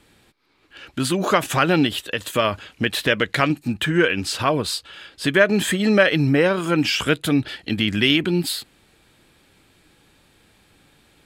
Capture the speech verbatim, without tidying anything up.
Besucher fallen nicht etwa mit der bekannten Tür ins Haus, sie werden vielmehr in mehreren Schritten in die Lebens-